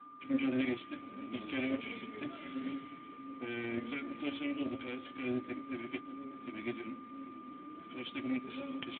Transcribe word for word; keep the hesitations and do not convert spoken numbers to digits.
mücadele geçti. İlk yarı üç üç bitti. Ee, güzel kurtarışlarımız oldu. Kaleci, kaleci teknikle birlikte tebrik ediyorum. Kurtarış takımına teşekkür